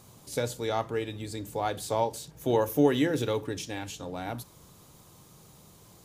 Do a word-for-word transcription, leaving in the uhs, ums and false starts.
Successfully operated using Flibe salts for four years at Oak Ridge National Labs.